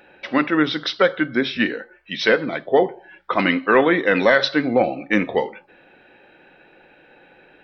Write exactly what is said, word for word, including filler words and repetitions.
Winter is expected this year, he said, and I quote, coming early and lasting long, end quote.